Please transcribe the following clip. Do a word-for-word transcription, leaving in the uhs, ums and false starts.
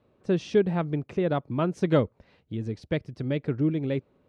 should have been cleared up months ago. He is expected to make a ruling late